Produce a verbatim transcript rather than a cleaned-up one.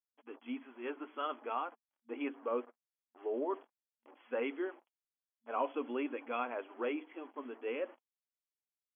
that Jesus is the Son of God, that He is both Lord and Savior, and also believe that God has raised Him from the dead,